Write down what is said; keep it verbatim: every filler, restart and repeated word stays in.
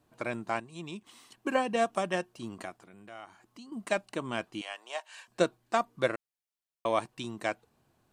rentan ini berada pada tingkat rendah. Tingkat kematiannya tetap berada di bawah tingkat